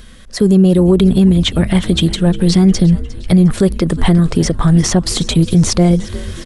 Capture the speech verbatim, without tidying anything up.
So they made a wooden image or effigy to represent him, and inflicted the penalties upon the substitute instead.